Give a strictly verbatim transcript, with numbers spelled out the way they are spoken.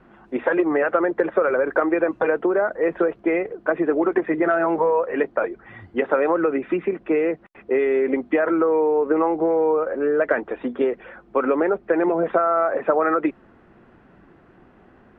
y sale inmediatamente el sol al haber cambio de temperatura, eso es que casi seguro que se llena de hongo el estadio. Ya sabemos lo difícil que es eh, limpiarlo de un hongo en la cancha, así que por lo menos tenemos esa, esa buena noticia.